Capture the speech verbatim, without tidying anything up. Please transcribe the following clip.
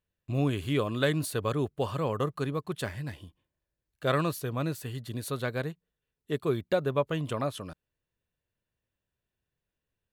ମୁଁ ଏହି ଅନ୍‌ଲାଇନ୍ ସେବାରୁ ଉପହାର ଅର୍ଡର କରିବାକୁ ଚାହେଁ ନାହିଁ, କାରଣ ସେମାନେ ସେହି ଜିନିଷ ଜାଗାରେ ଏକ ଇଟା ଦେବା ପାଇଁ ଜଣାଶୁଣା।